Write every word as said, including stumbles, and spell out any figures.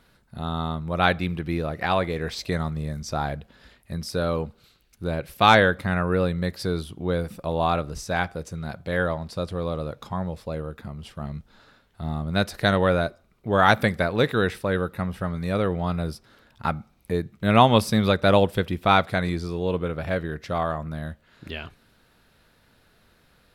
um, what I deem to be like alligator skin on the inside. And so that fire kind of really mixes with a lot of the sap that's in that barrel. And so that's where a lot of that caramel flavor comes from. Um, and that's kind of where that, where I think that licorice flavor comes from. And the other one is, I, it, it almost seems like that old fifty-five kind of uses a little bit of a heavier char on there. Yeah.